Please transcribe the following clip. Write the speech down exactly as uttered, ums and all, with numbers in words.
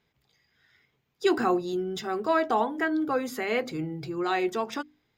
要求延長該黨根據社團條例作出